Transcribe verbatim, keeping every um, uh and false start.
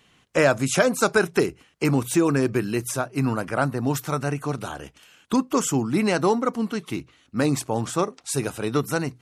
È a Vicenza per te, emozione e bellezza in una grande mostra da ricordare. Tutto su lineadombra punto it. Main sponsor Segafredo Zanetti.